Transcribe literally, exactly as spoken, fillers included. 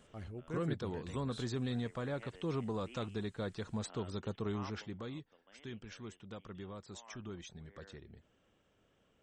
Кроме того, зона приземления поляков тоже была так далека от тех мостов, за которые уже шли бои, что им пришлось туда пробиваться с чудовищными потерями.